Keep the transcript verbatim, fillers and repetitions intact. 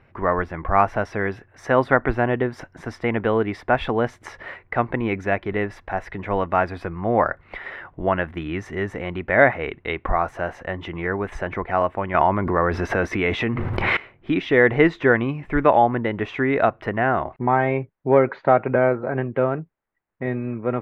growers and processors, sales representatives, sustainability specialists, company executives, pest control advisors, and more. One of these is Andy Barahate, a process engineer with Central California Almond Growers Association. He shared his journey through the almond industry up to now. My work started as an intern in one of